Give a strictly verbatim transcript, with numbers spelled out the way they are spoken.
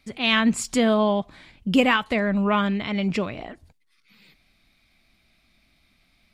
and still get out there and run and enjoy it.